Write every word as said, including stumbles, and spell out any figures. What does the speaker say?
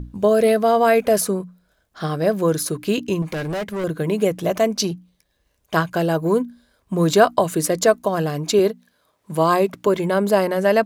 बरें वा वायट आसूं, हांवें वर्सुकी इंटरनॅट वर्गणी घेतल्या तांची, ताका लागून म्हज्या ऑफिसाच्या कॉलांचेर वायट परिणाम जायना जाल्यार पुरो.